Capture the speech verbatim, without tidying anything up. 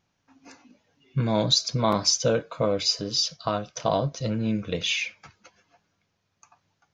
Most master courses are taught in English.